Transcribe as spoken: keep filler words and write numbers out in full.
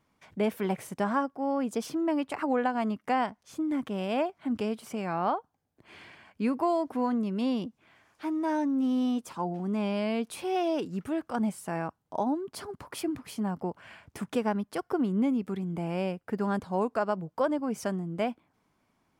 넷플릭스도 하고 이제 신명이 쫙 올라가니까 신나게 함께 해주세요. 육오구오님이 한나 언니 저 오늘 최애 이불 꺼냈어요. 엄청 폭신폭신하고 두께감이 조금 있는 이불인데 그동안 더울까봐 못 꺼내고 있었는데